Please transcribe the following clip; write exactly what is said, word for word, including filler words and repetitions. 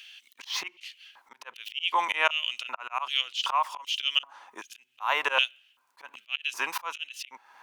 Schick mit der Bewegung eher und dann Alario als Strafraumstürmer, sind beide, könnten beide sinnvoll sein, deswegen